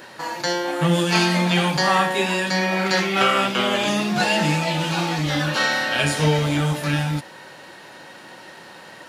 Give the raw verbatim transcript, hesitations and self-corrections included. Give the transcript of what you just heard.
Rolling in your pocket, not one penny. As for your friends.